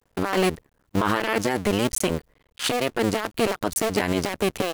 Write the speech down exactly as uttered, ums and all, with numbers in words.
والد مہاراجہ دلیپ سنگھ شیر پنجاب کے لقب سے جانے جاتے تھے۔